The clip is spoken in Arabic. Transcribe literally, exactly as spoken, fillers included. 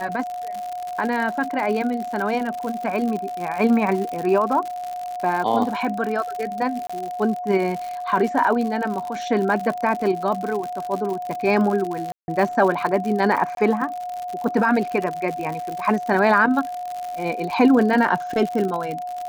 بس انا فاكره ايام الثانويه انا كنت علمي علمي عل- رياضه، فكنت اه بحب الرياضه جدا، وكنت حريصه قوي ان انا لما اخش الماده بتاعه الجبر والتفاضل والتكامل والهندسه والحاجات دي ان انا اقفلها، وكنت بعمل كده بجد يعني في امتحان الثانويه العامه. آه، الحلو ان انا قفلت المواد.